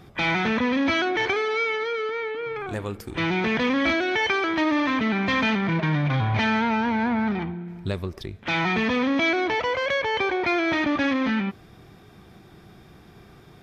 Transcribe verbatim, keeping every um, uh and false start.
Level two. Level three.